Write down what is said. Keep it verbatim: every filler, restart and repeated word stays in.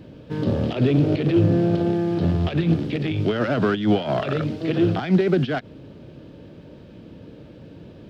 Wherever you are. I'm David Jackson.